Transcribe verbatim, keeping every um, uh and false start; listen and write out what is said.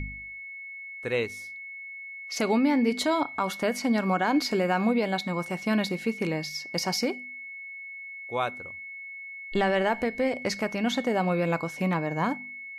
Tres. Según me han dicho, a usted, señor Morán, se le dan muy bien las negociaciones difíciles. ¿Es así? Cuatro. La verdad, Pepe, es que a ti no se te da muy bien la cocina, ¿verdad?